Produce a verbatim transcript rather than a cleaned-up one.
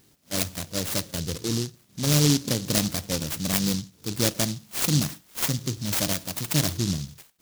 oleh Kapolsek Kadir Ulu melalui program Kapolres Merangin kegiatan Semak Sentuh Masyarakat secara human.